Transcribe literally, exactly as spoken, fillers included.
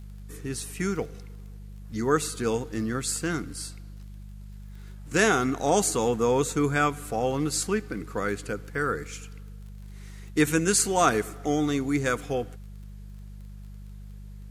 is futile. You are still in your sins. Then also those who have fallen asleep in Christ have perished. If in this life only we have hope